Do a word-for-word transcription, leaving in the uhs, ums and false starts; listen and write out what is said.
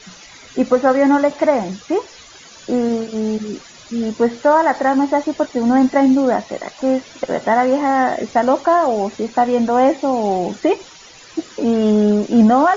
Y pues obvio no le creen, ¿sí? Y, y, y pues toda la trama es así porque uno entra en duda, ¿será que de verdad la vieja está loca o si está viendo eso o sí? Y, y no, al